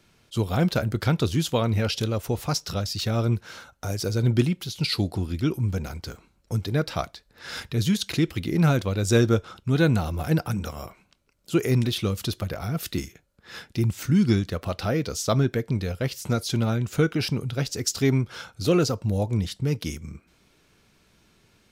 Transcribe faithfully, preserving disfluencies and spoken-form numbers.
So reimte ein bekannter Süßwarenhersteller vor fast dreißig Jahren, als er seinen beliebtesten Schokoriegel umbenannte. Und in der Tat, der süß-klebrige Inhalt war derselbe, nur der Name ein anderer. So ähnlich läuft es bei der AfD. Den Flügel der Partei, das Sammelbecken der rechtsnationalen, völkischen und Rechtsextremen, soll es ab morgen nicht mehr geben.